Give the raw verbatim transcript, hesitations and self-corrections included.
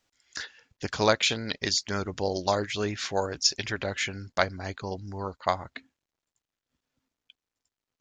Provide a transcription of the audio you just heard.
The collection is notable largely for its introduction by Michael Moorcock.